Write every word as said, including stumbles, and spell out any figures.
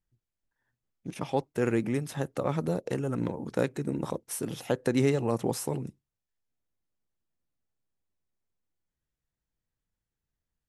مش هحط الرجلين في حتة واحدة الا لما ابقى متأكد ان خلاص الحتة دي هي اللي هتوصلني.